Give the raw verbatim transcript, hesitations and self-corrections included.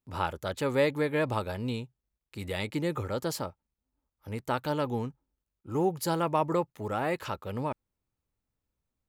भारताच्या वेगवेगळ्या भागांनी कित्याय कितें घडत आसा आनी ताका लागून लोक जाला बाबडो पुराय खाकनवाळ.